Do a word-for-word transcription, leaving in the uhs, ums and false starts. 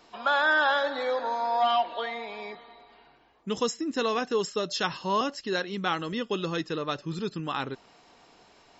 نخستین تلاوت استاد شحات که در این برنامه قله‌های تلاوت حضورتون معرفی